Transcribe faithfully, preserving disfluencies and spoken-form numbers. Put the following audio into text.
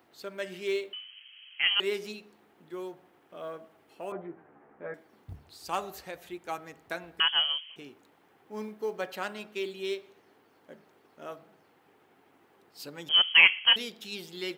समझिए अंग्रेजी जो फौज साउथ अफ्रीका में तंग थी, उनको बचाने के लिए समझिए चीज़ ले